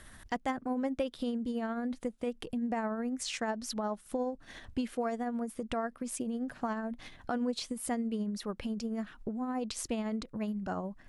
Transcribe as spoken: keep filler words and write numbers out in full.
At that moment they came beyond the thick embowering shrubs, while full before them was the dark receding cloud on which the sunbeams were painting a wide-spanned rainbow.